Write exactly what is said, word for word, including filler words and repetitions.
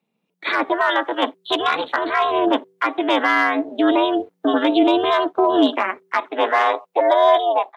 ค่ะที่ว่าเราจะแบบเฮ็ดงานที่ฝั่งไทยแบบอาจจะแบบว่าอยู่ในสมมุติว่าอยู่ในเมืองกรุงนี่ก็อาจจะแบบว่าเจริญแบบ